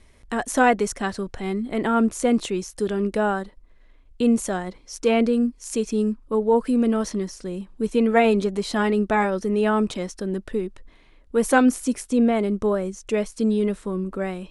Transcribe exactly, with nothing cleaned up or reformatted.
Outside this cattle pen, an armed sentry stood on guard. Inside, standing, sitting, or walking monotonously, within range of the shining barrels in the arm chest on the poop, were some sixty men and boys dressed in uniform grey.